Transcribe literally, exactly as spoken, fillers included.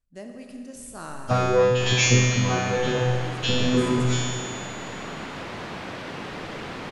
Then we can decide. Teşekkür ederim.